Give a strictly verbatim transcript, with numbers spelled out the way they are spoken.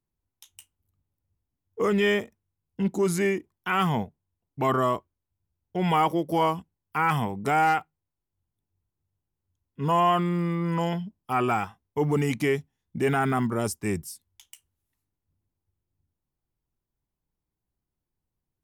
Onye nkụzi ahụ kpọrọ ụmụ akwụkwọ ahụ gaa n'ọnụ ala Ogbunike dị n'Anambra Steeti.